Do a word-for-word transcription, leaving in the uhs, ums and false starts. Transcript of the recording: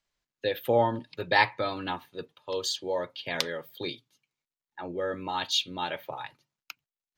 They formed the backbone of the post-war carrier fleet, and were much modified.